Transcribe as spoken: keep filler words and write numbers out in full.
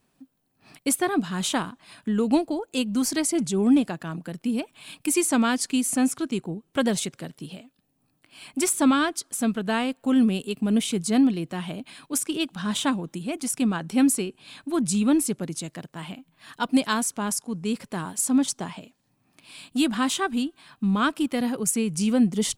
इस तरह भाषा लोगों को एक दूसरे से जोड़ने का काम करती है, किसी समाज की संस्कृति को प्रदर्शित करती है। जिस समाज संप्रदाय कुल में एक मनुष्य जन्म लेता है, उसकी एक भाषा होती है जिसके माध्यम से वो जीवन से परिचय करता है, अपने आसपास को देखता समझता है। ये भाषा भी माँ की तरह उसे जीवन दृष्टि